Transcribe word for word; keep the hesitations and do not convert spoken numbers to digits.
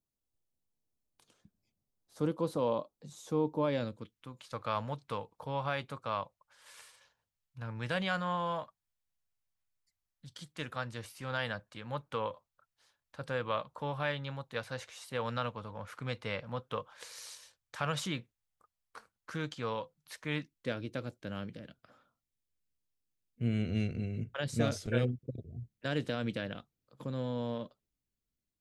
それこそ、証拠アイアの時とか、もっと後輩とか、なんか無駄にあの、生きってる感じは必要ないなっていう、もっと、例えば後輩にもっと優しくして、女の子とかも含めて、もっと楽しいく空気を作ってあげたかったな、みたいな。うんうんうん。まあ、話は、それは、慣れたみたいな。この、